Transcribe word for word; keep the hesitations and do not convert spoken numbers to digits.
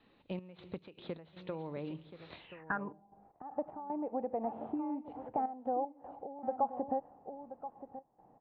in this particular story. Um, at the time, it would have been a huge scandal. All the gossipers, all the gossipers.